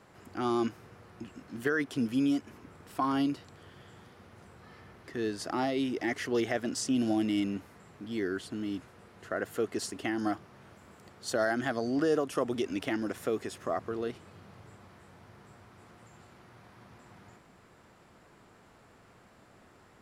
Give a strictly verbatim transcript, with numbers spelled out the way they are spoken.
Um, very convenient find, because I actually haven't seen one in years. Let me try to focus the camera. Sorry, I'm having a little trouble getting the camera to focus properly.